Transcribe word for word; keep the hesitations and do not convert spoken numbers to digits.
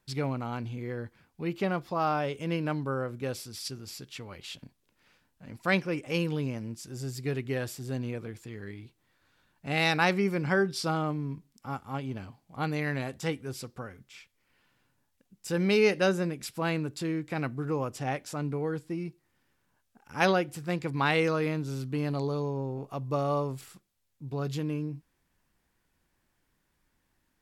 is going on here, we can apply any number of guesses to the situation. I mean, frankly, aliens is as good a guess as any other theory. And I've even heard some, uh, you know, on the internet take this approach. To me, it doesn't explain the two kind of brutal attacks on Dorothy. I like to think of my aliens as being a little above bludgeoning.